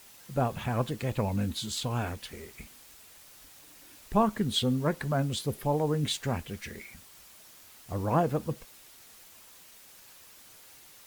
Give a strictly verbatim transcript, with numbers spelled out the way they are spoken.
about how to get on in society. Parkinson recommends the following strategy. Arrive at the